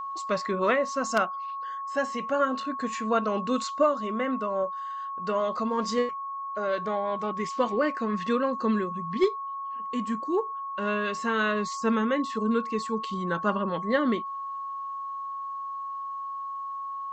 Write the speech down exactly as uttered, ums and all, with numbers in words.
parce que ouais, ça, ça, ça, c'est pas un truc que tu vois dans d'autres sports et même dans, dans, comment dire, euh, dans, dans des sports, ouais, comme violents, comme le rugby. Et du coup, euh, ça, ça m'amène sur une autre question qui n'a pas vraiment de lien, mais